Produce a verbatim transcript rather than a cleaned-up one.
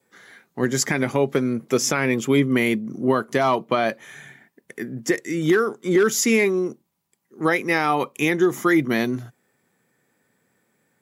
We're just kind of hoping the signings we've made worked out. But you're you're seeing right now Andrew Friedman